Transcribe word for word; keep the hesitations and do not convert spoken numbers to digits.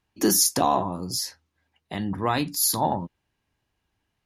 the stars and write songs.